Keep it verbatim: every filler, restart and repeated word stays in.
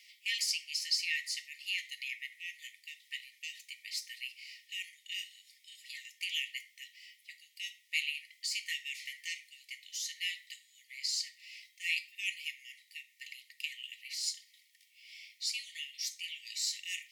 Helsingissä sijaitsevan Hietaniemen vanhan kampelin vahtimestari. Hän ohjaa tilannetta joko kampelin sitä varten tarkoitetussa näyttöhuoneessa tai vanhemman kampelin kellarissa. Siunaustiloissa